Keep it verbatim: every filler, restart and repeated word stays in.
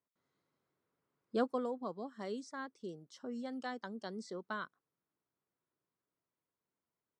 有個老婆婆喺沙田翠欣街等緊小巴